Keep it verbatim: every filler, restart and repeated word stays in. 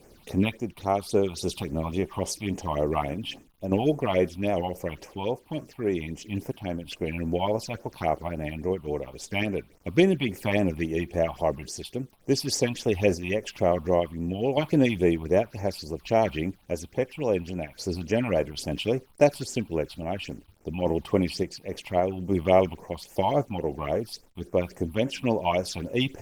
connected car services technology across the entire range, and all grades now offer a twelve point three inch infotainment screen and wireless Apple CarPlay and Android Auto as standard. I've been a big fan of the ePower hybrid system. This essentially has the X-Trail driving more like an E V without the hassles of charging, as a petrol engine acts as a generator essentially. That's a simple explanation. The Model twenty-six X-Trail will be available across five model grades, with both conventional ICE and